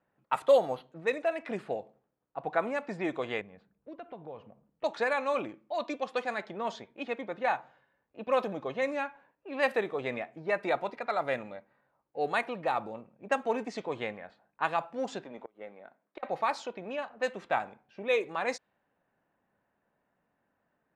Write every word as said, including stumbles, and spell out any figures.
Αυτό όμως δεν ήταν κρυφό από καμία από τις δύο οικογένειες, ούτε από τον κόσμο. Το ξέραν όλοι. Ο τύπος το είχε ανακοινώσει. Είχε πει, παιδιά, η πρώτη μου οικογένεια, η δεύτερη οικογένεια. Γιατί από ό,τι καταλαβαίνουμε, ο Μάικλ Γκάμπον ήταν πολύ της οικογένειας. Αγαπούσε την οικογένεια και αποφάσισε ότι μία δεν του φτάνει. Σου λέει, μ' αρέσει